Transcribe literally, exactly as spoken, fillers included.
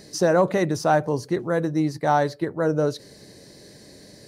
said, okay, disciples, get rid of these guys, get rid of those